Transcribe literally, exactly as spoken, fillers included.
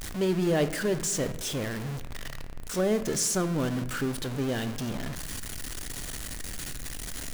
"Maybe I could," said Karen, glad that someone approved of the idea.